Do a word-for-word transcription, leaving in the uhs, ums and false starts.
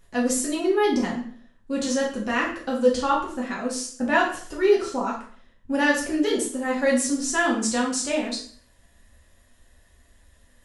I was sitting in my den, which is at the back of the top of the house, about three o'clock, when I was convinced that I heard some sounds downstairs.